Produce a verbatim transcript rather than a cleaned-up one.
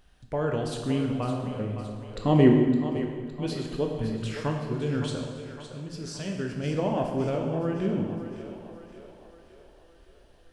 Bartle screamed violently. Tommy, Tommy, Missus Cluckman shrunk within herself, and Missus Sanders made off without more ado.